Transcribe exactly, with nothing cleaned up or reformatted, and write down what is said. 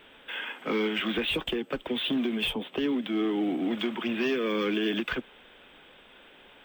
Euh, je vous assure qu'il n'y avait pas de consigne de méchanceté ou de, ou, ou de briser euh, les, les traits